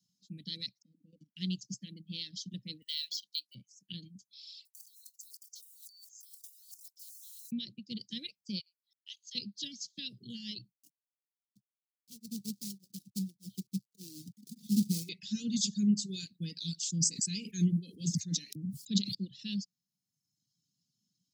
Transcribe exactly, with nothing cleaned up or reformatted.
from a director, I need to be standing here, I should look over there, I should do this. And I might be good at directing. And so it just felt like I wouldn't be saying that that's something I should pursue. Okay, how did you come to work with Arch four six eight and what was the project? The project called Her